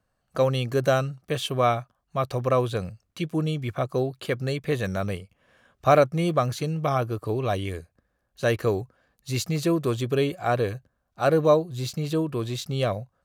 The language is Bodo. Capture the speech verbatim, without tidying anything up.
गावनि गोदान पेशवा माधवरावजों टीपूनि बिफाखौ खेबनै फेजेननानै भारतनि बांसिन बाहागोखौ लायो, जायखौ जिस्निजौ द'जिब्रै आरो आरोबाव जिस्निजौ द'जिस्नि आव